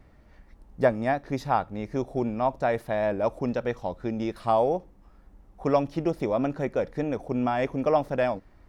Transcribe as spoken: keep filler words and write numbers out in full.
อย่างเนี้ยคือฉากนี้คือคุณนอกใจแฟนแล้วคุณจะไปขอคืนดีเขาคุณลองคิดดูสิว่ามันเคยเกิดขึ้นกับคุณไหมคุณก็ลองแสดงออก